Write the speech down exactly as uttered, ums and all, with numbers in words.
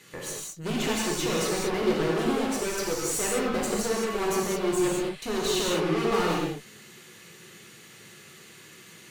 The trusted choice recommended by leading experts with several best-deserved awards of the museum to ensure new body.